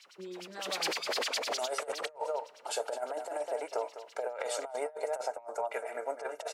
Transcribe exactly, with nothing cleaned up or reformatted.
ni nada. No es delito, o sea, penalmente no es delito, pero es una vida que estás sacando tú, que desde mi punto de vista